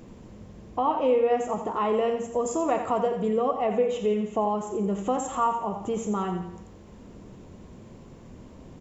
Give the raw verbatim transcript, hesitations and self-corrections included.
All areas of the islands also recorded below average rainfalls in the first half of this month.